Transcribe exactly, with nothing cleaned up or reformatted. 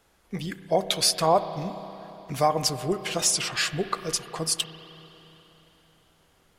wie Orthostaten und waren sowohl plastischer Schmuck als auch Konstruktion.